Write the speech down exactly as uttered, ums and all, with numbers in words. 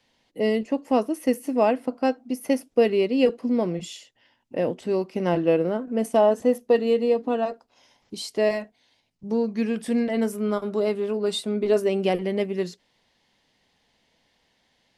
Eee, çok fazla sesi var fakat bir ses bariyeri yapılmamış, eee, otoyol kenarlarına. Mesela ses bariyeri yaparak, işte, bu gürültünün en azından bu evlere ulaşımı biraz engellenebilir.